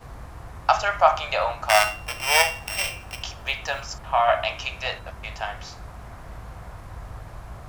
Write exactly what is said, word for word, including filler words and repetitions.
After parking their own car, the duo hit the victim's car and kicked it a few times.